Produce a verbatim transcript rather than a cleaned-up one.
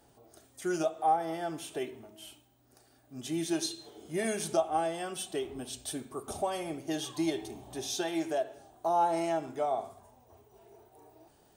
through the I am statements. And Jesus used the I am statements to proclaim his deity, to say that I am God.